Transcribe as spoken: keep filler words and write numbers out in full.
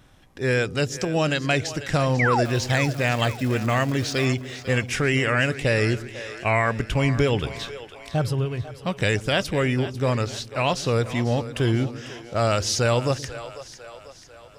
Uh, that's the one that makes the cone where they just hangs down like you would normally see in a tree or in a cave or between buildings. Absolutely. Okay, so that's where you're going to also, if you want to, uh, sell the